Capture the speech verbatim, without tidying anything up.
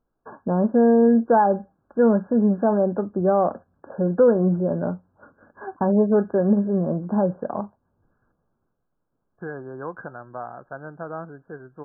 男生在这种事情上面都比较迟钝一些呢，还是说真的是年纪太小？对，也有可能吧。反正他当时确实做